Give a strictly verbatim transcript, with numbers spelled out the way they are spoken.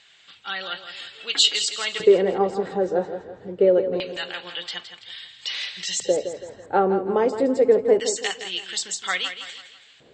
Isla, which is going to be, and it also has a, a Gaelic name that I won't attempt to say. Um, my students are going to play this at the Christmas party.